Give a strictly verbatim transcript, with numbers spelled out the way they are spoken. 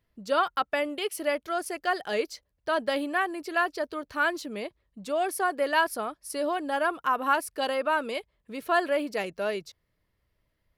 जँ appendix retrocaecal अछि तँ दहिना निचला चतुर्थांशमे जोरसँ देलासँ सेहो नरम आभास करयबामे विफल रहि जाइत अछि।